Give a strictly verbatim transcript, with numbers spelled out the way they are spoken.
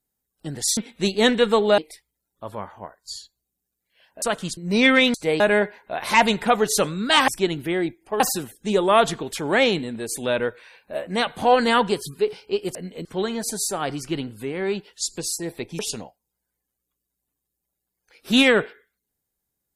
in the, the end of the letter of our hearts. It's like he's nearing the letter, uh, having covered some mass, getting very progressive theological terrain in this letter. Uh, now, Paul now gets, it, it's and pulling us aside, he's getting very specific, he's personal. Here,